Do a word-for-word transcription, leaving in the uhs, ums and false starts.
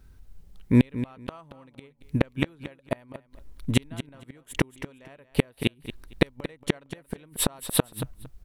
ਨਿਰਮਾਤਾ ਹੋਣਗੇ W Z Ahmad, ਜਿਨ੍ਹਾਂ ਨਵਯੁਗ ਸਟੂਡੀਓ ਲੈ ਰੱਖਿਆ ਸੀ ਤੇ ਬੜੇ ਚੜ੍ਹਦੇ ਫਿਲਮਸਾਜ਼ ਸਨ।